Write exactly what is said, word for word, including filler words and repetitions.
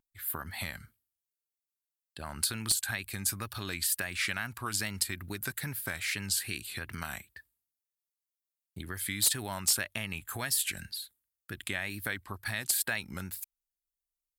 from him. Danton was taken to the police station and presented with the confessions he had made. He refused to answer any questions, but gave a prepared statement